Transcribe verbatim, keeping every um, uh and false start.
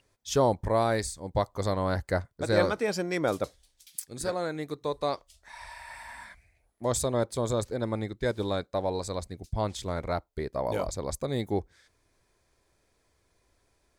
Sean Price on pakko sanoa ehkä. Mä tiedän, se, mä tiedän sen nimeltä. No sellainen niinku tota... Vois sanoa, että se on sellaista enemmän niinku tietyllä tavalla sellaista niinku punchline-räppiä tavallaan. Joo. Sellaista niinku...